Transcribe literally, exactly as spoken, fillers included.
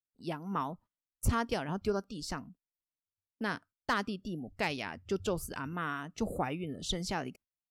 羊毛擦掉，然后丢到地上。那大地地母盖亚就咒死阿嬷，就怀孕了，生下了一个